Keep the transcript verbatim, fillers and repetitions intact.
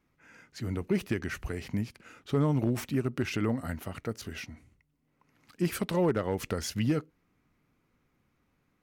Sie unterbricht ihr Gespräch nicht, sondern ruft ihre Bestellung einfach dazwischen. Ich vertraue darauf, dass wir